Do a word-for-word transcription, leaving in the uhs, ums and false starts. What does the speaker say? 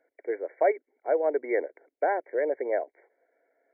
If there's a fight, I want to be in it, bats or anything else.